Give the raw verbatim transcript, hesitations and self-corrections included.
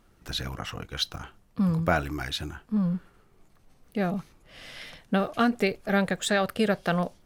että seurasi oikeastaan mm. päällimmäisenä. Mm. Joo. No Antti Rönkä, kun sä oot kirjoittanut